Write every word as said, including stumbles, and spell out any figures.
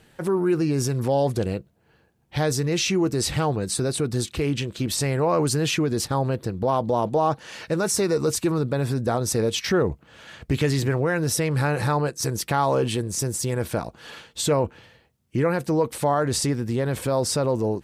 Never really is involved in it, has an issue with his helmet. So that's what this Cajun keeps saying. Oh, it was an issue with his helmet and blah, blah, blah. And let's say that, let's give him the benefit of the doubt and say that's true because he's been wearing the same helmet since college and since the N F L. So you don't have to look far to see that the N F L settled